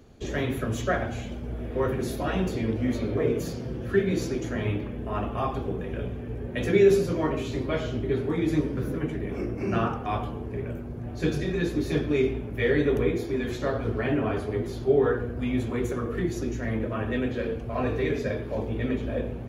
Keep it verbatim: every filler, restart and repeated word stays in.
trained from scratch, or if it is fine-tuned using weights previously trained on optical data. And to me, this is a more interesting question because we're using bathymetry data, not optical data. So to do this, we simply vary the weights. We either start with randomized weights, or we use weights that were previously trained on an image on a data set called the ImageNet.